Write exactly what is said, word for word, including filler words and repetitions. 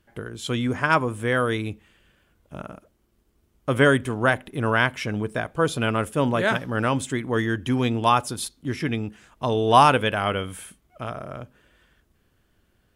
So you have a very, uh, a very direct interaction with that person. And on a film like yeah. Nightmare on Elm Street, where you're doing lots of, you're shooting a lot of it out of, uh,